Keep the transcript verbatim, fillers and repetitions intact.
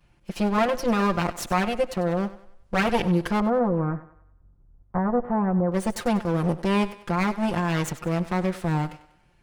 If you wanted to know about Spotty the Turtle, why didn't you come earlier? All the time there was a twinkle in the big, goggly eyes of Grandfather Frog.